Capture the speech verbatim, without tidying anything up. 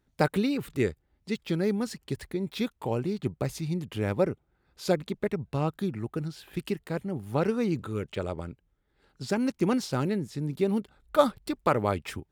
تکلیف دہ ز چنئی منٛز کتھ کٔنۍ چھ کالج بسہِ ہٕنٛدۍ ڈرایور سڑکہ پیٹھ باقی لوٗکن ہٕنٛز فکر کرنہٕ ورٲے گٲڑۍ چلاوان، زن نہٕ تمن سانین زندگین ہنٛد کانٛہہ تہ پرواے چھ۔